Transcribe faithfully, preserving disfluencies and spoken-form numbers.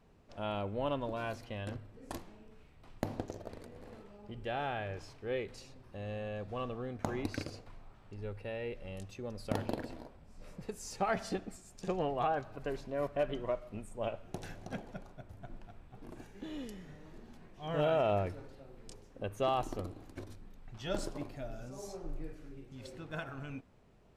Uh, one on the last cannon. He dies. Great. Uh, one on the Rune Priest. He's okay. And two on the Sergeant. The Sergeant's still alive, but there's no heavy weapons left. All right. Uh, that's awesome. Just because you've still got a Rune